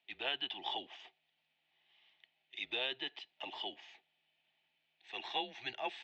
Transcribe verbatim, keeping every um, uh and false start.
عبادة الخوف، عبادة الخوف. فالخوف من أفضل